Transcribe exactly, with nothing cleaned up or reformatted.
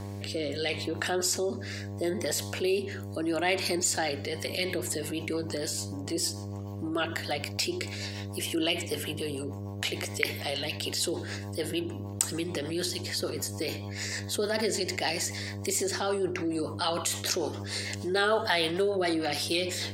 okay, like you cancel, then there's play. On your right hand side at the end of the video, there's this mark like tick. If you like the video, you click the I like it, so the video, I mean the music, so it's there. So that is it, guys. This is how you do your outro. Now I know why you are here.